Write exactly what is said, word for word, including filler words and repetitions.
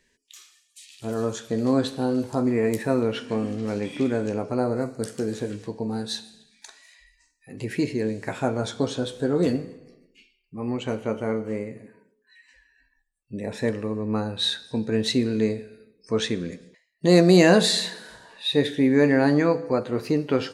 Para los que no están familiarizados con la lectura de la palabra, pues puede ser un poco más difícil encajar las cosas, pero bien, vamos a tratar de, de hacerlo lo más comprensible posible. Nehemías se escribió en el año cuatrocientos